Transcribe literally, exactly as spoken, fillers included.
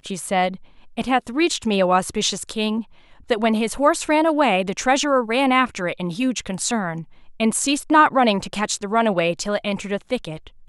she said, "It hath reached me, O auspicious king, that when his horse ran away, the treasurer ran after it in huge concern, and ceased not running to catch the runaway till it entered a thicket.